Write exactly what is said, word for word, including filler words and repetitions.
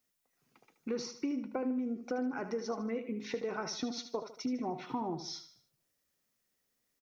Le speed badminton a désormais une fédération sportive en France.